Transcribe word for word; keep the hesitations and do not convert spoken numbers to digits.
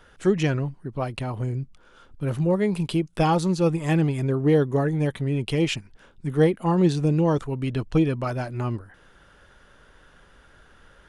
"True, General," replied Calhoun, "but if Morgan can keep thousands of the enemy in the rear guarding their communication, the great armies of the North will be depleted by that number."